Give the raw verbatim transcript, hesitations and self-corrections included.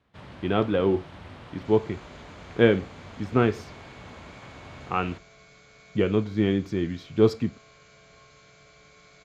You know, be like, oh, it's working. Um, it's nice, and you're not doing anything. You should just keep